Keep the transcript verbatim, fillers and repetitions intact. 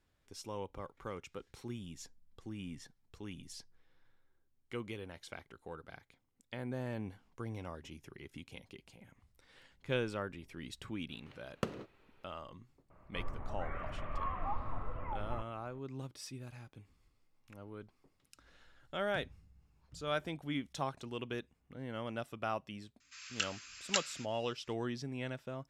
the slow approach, but please, please, please go get an X Factor quarterback. And then bring in R G three if you can't get Cam. Because R G three is tweeting that um, make the call, Washington. Uh, I would love to see that happen. I would. All right. So I think we've talked a little bit, you know, enough about these, you know, somewhat smaller stories in the N F L.